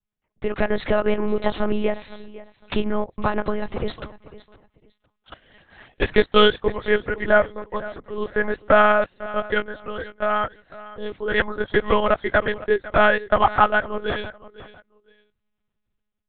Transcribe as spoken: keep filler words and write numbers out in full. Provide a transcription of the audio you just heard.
Pero claro, es que va a haber muchas familias que no van a poder hacer esto. Es que esto es como siempre, Pilar, ¿no? Cuando se producen estas situaciones, ¿no? Esta, eh, podríamos decirlo gráficamente, esta, esta bajada, ¿no? de,